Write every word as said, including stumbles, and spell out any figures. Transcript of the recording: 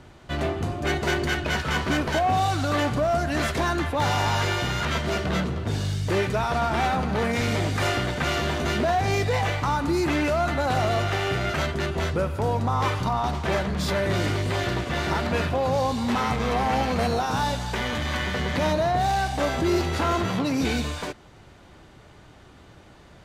Before little birdies can fly, they gotta have wings. Maybe I need your love before my heart can change, and before my lonely life can ever be complete.